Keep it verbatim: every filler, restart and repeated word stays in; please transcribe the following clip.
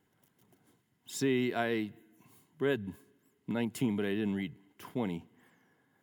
See, I read nineteen, but I didn't read twenty.